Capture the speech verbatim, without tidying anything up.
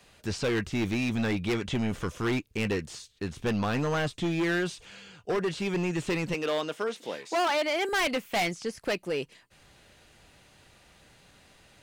to sell your T V even though you gave it to me for free and it's it's been mine the last two years? Or did she even need to say anything at all in the first place? Well, and in my defense, just quickly,